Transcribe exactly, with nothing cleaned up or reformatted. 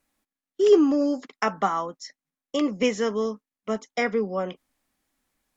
He moved about, invisible, but everyone